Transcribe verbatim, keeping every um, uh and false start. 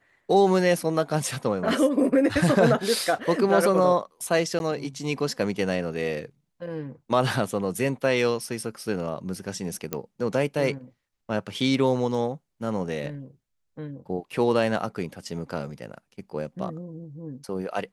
おおむねそんな感じだと思いまあ、おす。おむねそうなんですか。僕もなるほど。その最初のいち、にこしか見てないので、うん、まだその全体を推測するのは難しいんですけど、でも大体、うん、まあ、やっぱヒーローものなので、うん、うん、こう強大な悪に立ち向かうみたいな、結構やっぱうん、うん、うん。そういうあり